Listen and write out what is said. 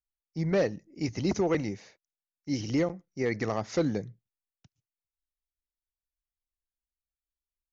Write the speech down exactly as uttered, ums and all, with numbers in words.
Imal idel-it uɣilif, igli ireggel ɣef wallen.